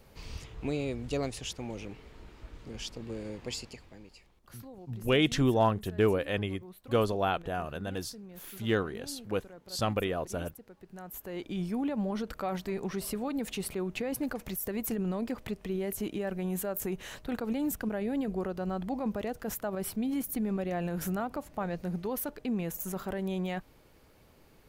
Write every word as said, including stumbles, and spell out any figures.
Мы делаем все, что можем, чтобы почтить их память. Way too long to do it, and he goes a lap down and then is furious with somebody else that пятнадцатого июля может каждый уже сегодня в числе участников представитель многих предприятий и организаций. Только в Ленинском районе города над Бугом порядка ста восьмидесяти мемориальных знаков, памятных досок и мест захоронения.